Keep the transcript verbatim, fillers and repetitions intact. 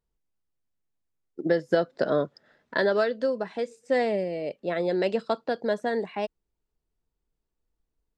بالضبط آه. أنا برضه باحس يعني لمّا آجي أخطّط مثلًا لحاجة